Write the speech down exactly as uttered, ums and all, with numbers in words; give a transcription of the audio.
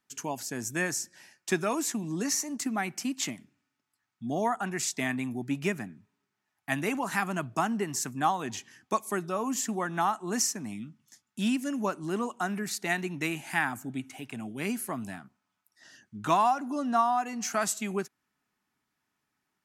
twelve says this, "To those who listen to my teaching, more understanding will be given, and they will have an abundance of knowledge. But for those who are not listening, even what little understanding they have will be taken away from them. God will not entrust you with